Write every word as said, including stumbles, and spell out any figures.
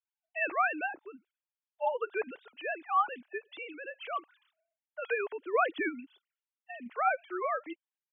And Ryan Macklin. All the goodness of Gen Con in fifteen minute chunks. Available through iTunes and drive-thru R P G.